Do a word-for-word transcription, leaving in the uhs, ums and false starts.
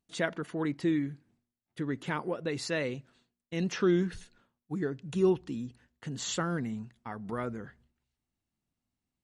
chapter forty-two to recount what they say. In truth, we are guilty concerning our brother.